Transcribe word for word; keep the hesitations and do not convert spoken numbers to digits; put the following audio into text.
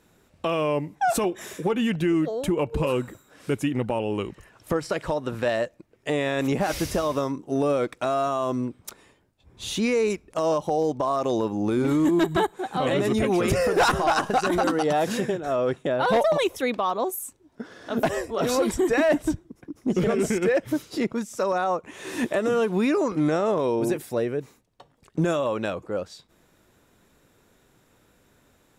Um, so what do you do to a pug that's eating a bottle of lube? First, I called the vet, and you have to tell them, look, um, she ate a whole bottle of lube, oh, and then you picture. wait for the pause and the reaction. Oh, yeah. Oh, it's only three bottles. Of she was dead. She was stiff. She was so out. And they're like, we don't know. Was it flavored? No, no, gross.